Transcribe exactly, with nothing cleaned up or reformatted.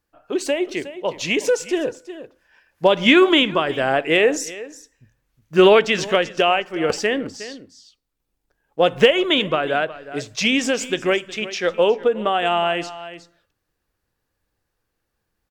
Who saved you? Well, Jesus did. What you mean by that is the Lord Jesus Christ died for your sins. What they mean by that is Jesus, the great teacher, opened my eyes